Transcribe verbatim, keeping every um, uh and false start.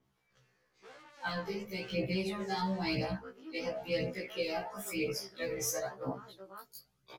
Antes de que Bellona muera, le advierte que Apofis regresará pronto.